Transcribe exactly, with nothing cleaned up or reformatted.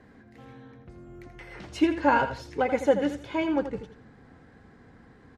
Two cups. Like I said, this came with the